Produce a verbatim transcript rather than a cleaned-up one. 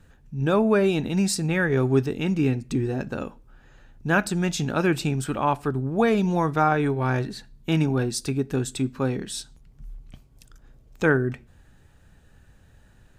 No way in any scenario would the Indians do that, though. Not to mention other teams would offer way more value-wise anyways to get those two players. Third,